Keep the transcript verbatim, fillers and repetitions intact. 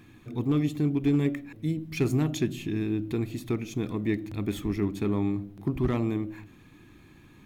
odnowić ten budynek i przeznaczyć ten historyczny obiekt, aby służył celom kulturalnym.